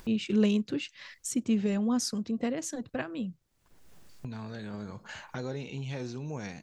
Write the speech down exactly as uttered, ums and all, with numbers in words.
lentos se tiver um assunto interessante para mim. Não, legal, legal. Agora, em, em resumo, é